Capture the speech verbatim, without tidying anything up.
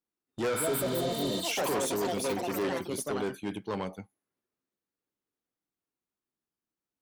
Я особенно... Что сегодня в Совете Гайки представляют ее дипломаты?